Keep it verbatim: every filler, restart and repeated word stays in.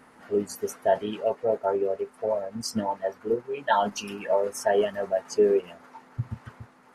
includes the study of prokaryotic forms known as blue-green algae or cyanobacteria.